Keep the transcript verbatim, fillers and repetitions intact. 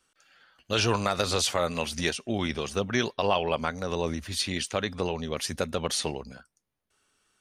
Les jornades es faran els dies u i dos d'abril a l'Aula Magna de l'Edifici Històric de la Universitat de Barcelona.